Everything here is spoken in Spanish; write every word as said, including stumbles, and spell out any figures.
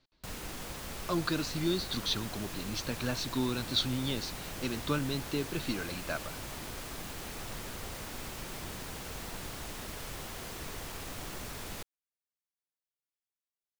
Aunque recibió instrucción como pianista clásico durante su niñez, eventualmente prefirió la guitarra.